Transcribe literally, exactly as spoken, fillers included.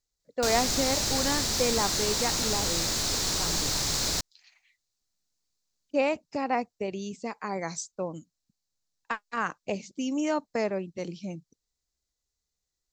Te voy a hacer una de La Bella y la Bestia también. ¿Qué caracteriza a Gastón? A. Es tímido pero inteligente.